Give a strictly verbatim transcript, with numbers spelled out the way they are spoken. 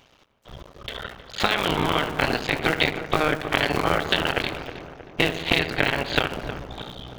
Simon Moore, and the security expert and mercenary, is his grandson.